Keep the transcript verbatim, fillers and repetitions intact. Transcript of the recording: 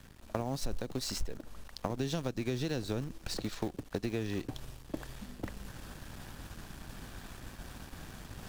Alors on s'attaque au système. Alors déjà on va dégager la zone, parce qu'il faut la dégager.